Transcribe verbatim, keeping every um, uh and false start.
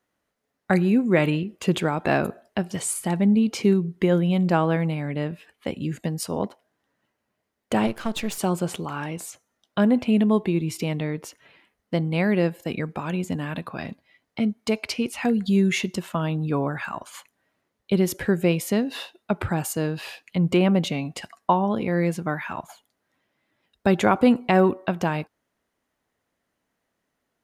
Are you ready to drop out of the seventy-two billion dollars narrative that you've been sold? Diet culture sells us lies, unattainable beauty standards, the narrative that your body's inadequate, and dictates how you should define your health. It is pervasive, oppressive, and damaging to all areas of our health. By dropping out of diet